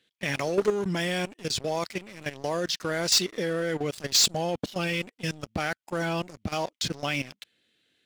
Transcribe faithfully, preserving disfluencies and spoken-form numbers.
An older man is walking in a large grassy area with a small plane in the background about to land.